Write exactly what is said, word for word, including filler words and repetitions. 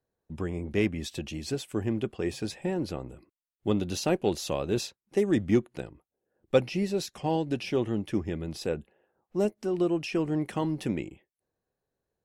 bringing babies to Jesus for him to place his hands on them. When the disciples saw this, they rebuked them. But Jesus called the children to him and said, "Let the little children come to me,